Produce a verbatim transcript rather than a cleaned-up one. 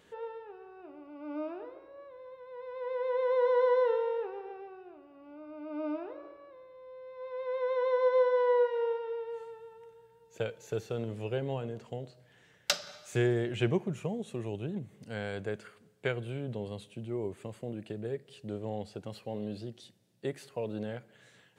Ça, ça sonne vraiment années trente. J'ai beaucoup de chance aujourd'hui euh, d'être perdu dans un studio au fin fond du Québec devant cet instrument de musique extraordinaire